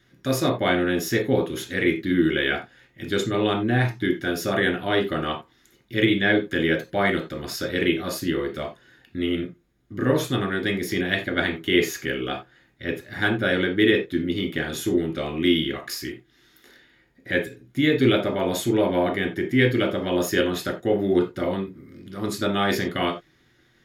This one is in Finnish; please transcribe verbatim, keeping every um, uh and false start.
tasapainoinen sekoitus eri tyylejä. Et jos me ollaan nähty tämän sarjan aikana eri näyttelijät painottamassa eri asioita, niin Brosnan on jotenkin siinä ehkä vähän keskellä. Että häntä ei ole vedetty mihinkään suuntaan liiaksi. Et tietyllä tavalla sulava agentti, tietyllä tavalla siellä on sitä kovuutta, on, on sitä naisen kanssa